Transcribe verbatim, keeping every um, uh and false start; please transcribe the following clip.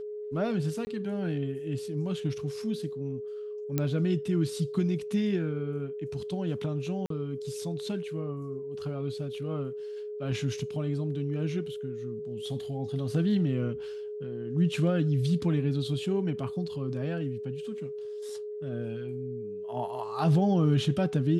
Ouais, mais c'est ça qui est bien. Et, et c'est moi ce que je trouve fou, c'est qu'on on n'a jamais été aussi connectés. Euh, et pourtant, il y a plein de gens euh, qui se sentent seuls, tu vois, euh, au travers de ça. Tu vois, euh, bah, je, je te prends l'exemple de Nuageux parce que je, bon, sans trop rentrer dans sa vie, mais euh, euh, lui, tu vois, il vit pour les réseaux sociaux, mais par contre, euh, derrière, il vit pas du tout, tu vois. Euh, en, avant, euh, je sais pas, t'avais